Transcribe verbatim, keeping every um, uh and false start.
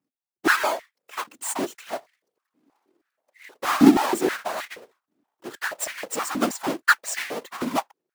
Da gibt's nicht. Also, die Katze hat sich sowas von absolut